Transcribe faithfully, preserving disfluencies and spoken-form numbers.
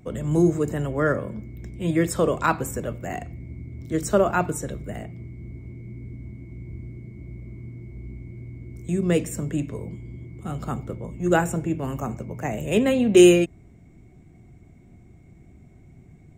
and move within the world. And you're total opposite of that. You're total opposite of that. You make some people uncomfortable. You got some people uncomfortable, okay? Ain't nothing you did.